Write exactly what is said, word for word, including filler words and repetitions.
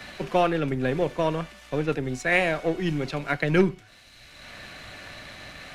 một con nên là mình lấy một con thôi. Và bây giờ thì mình sẽ all in vào trong Akainu.